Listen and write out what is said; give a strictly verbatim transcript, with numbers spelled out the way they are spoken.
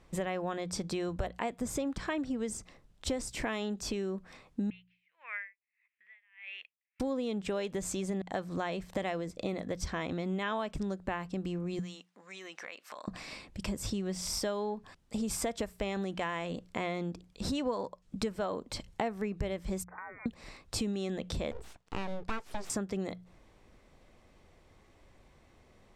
that I wanted to do, but at the same time, he was just trying to make sure that I fully enjoyed the season of life that I was in at the time. And now I can look back and be really, really grateful, because he was so, he's such a family guy, and he will devote every bit of his time to me and the kids. And that's something that